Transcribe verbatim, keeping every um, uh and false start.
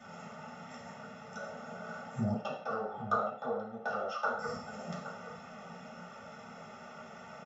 Мотопро, полнометражка.